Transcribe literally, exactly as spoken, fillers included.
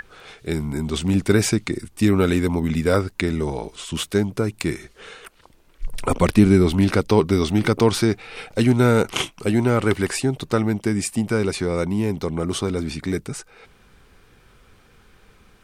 en, en dos mil trece, que tiene una ley de movilidad que lo sustenta y que a partir de dos mil catorce hay una hay una reflexión totalmente distinta de la ciudadanía en torno al uso de las bicicletas.